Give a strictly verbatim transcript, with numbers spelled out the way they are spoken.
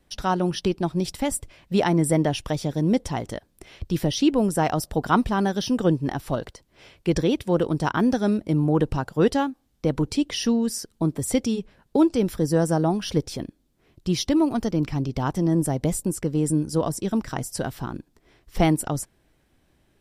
Strahlung steht noch nicht fest, wie eine Sendersprecherin mitteilte. Die Verschiebung sei aus programmplanerischen Gründen erfolgt. Gedreht wurde unter anderem im Modepark Röther, der Boutique Shoes und The City und dem Friseursalon Schlittchen. Die Stimmung unter den Kandidatinnen sei bestens gewesen, so aus ihrem Kreis zu erfahren. Fans aus